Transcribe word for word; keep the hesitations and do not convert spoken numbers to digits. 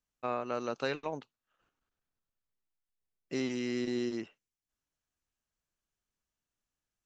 la, la, la Thaïlande. Et